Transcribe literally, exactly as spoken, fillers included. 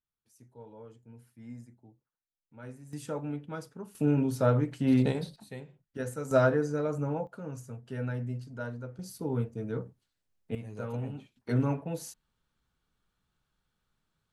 psicológico, no físico, mas existe algo muito mais profundo, sabe? Que, Sim, sim. que essas áreas elas não alcançam, que é na identidade da pessoa, entendeu? Então, Exatamente. eu não consigo